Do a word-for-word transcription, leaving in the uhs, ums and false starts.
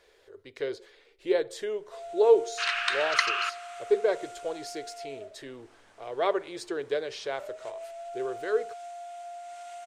because he had two close losses. I think back in twenty sixteen to uh, Robert Easter and Denis Shafikov. They were very